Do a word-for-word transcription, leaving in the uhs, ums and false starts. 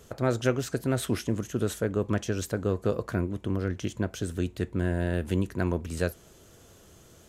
Natomiast Grzegorz Schetyna słusznie wrócił do swojego macierzystego okręgu. Tu może liczyć na przyzwoity wynik na mobilizację.